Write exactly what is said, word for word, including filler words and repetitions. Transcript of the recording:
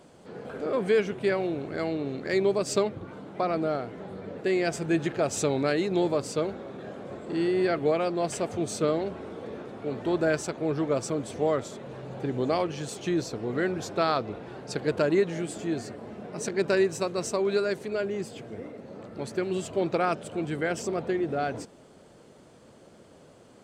Então eu vejo que é, um, é, um, é inovação. O Paraná tem essa dedicação na inovação e agora a nossa função, com toda essa conjugação de esforços, Tribunal de Justiça, Governo do Estado, Secretaria de Justiça, a Secretaria de Estado da Saúde ela é finalística. Nós temos os contratos com diversas maternidades.